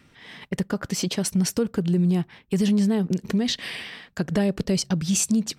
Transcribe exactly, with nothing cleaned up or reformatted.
Это как-то сейчас настолько для меня... Я даже не знаю, понимаешь, когда я пытаюсь объяснить